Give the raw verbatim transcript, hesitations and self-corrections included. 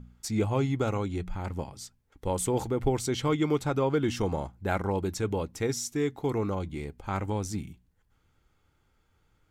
توصیه‌هایی برای پرواز. پاسخ به پرسش‌های متداول شما در رابطه با تست کرونای پروازی.